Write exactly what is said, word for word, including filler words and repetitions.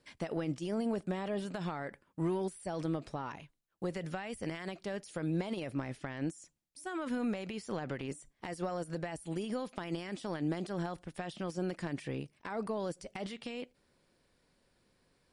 that when dealing with matters of the heart, rules seldom apply. With advice and anecdotes from many of my friends, some of whom may be celebrities, as well as the best legal, financial, and mental health professionals in the country, our goal is to educate